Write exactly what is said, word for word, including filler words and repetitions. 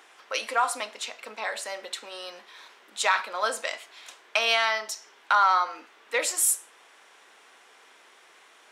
But you could also make the ch comparison between Jack and Elizabeth. And um, there's this